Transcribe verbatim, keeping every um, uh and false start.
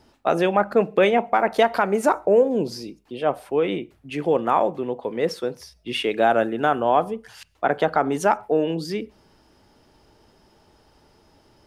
fazer uma campanha para que a camisa onze, que já foi de Ronaldo no começo, antes de chegar ali na nove, para que a camisa onze